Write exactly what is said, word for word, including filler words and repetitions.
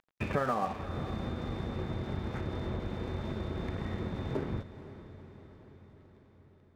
Turn off.